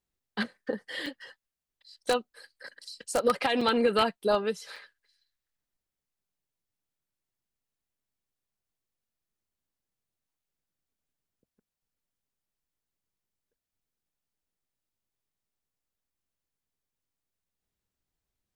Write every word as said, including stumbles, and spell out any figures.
Ich glaube, das hat noch kein Mann gesagt, glaube ich.